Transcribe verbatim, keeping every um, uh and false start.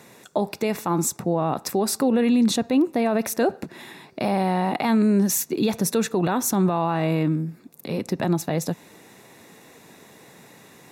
Och det fanns på två skolor i Linköping där jag växte upp. Eh, en jättestor skola som var eh, typ en av Sveriges största.